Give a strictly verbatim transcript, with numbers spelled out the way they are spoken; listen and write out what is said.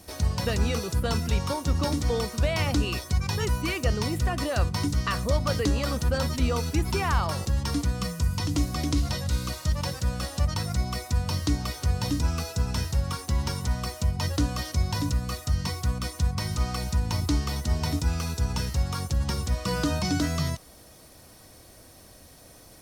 danilo sample ponto com ponto br. Nos siga no Instagram, arroba Danilo Sample Oficial.